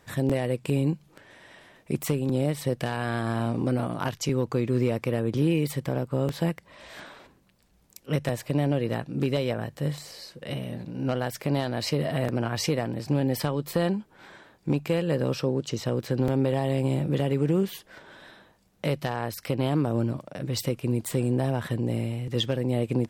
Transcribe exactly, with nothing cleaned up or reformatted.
jendearekin hitz eginez eta bueno, artxiboko irudiak erabiliz eta horako gauzak. Eta azkenean hori da, bidaia bat, ez? E, nola azkenean hasiera, e, bueno, hasieran ez nuen ezagutzen Mikel edo oso gutxi ezagutzen duen beraren, berari buruz, eta azkenean, ba, bueno, besteekin hitz egin da, ba, jende desberdinarekin